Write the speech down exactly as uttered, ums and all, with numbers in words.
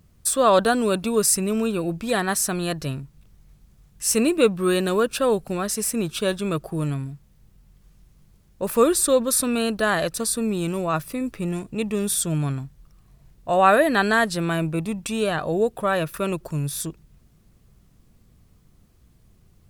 So a ɔda no adi wɔ sini mu yɛ obi a n'asɛm yɛ den. Sini bebree na watwa wɔ Kumasi Sinitwa adwumakuo no mu. Oforisuo bosome da a ɛtɔ so mmienu wɔ afempinu ne dunson mu no. Ɔware Nana Agyeman Bedudue a ɔwɔ kura yɛfrɛ no Kunsu.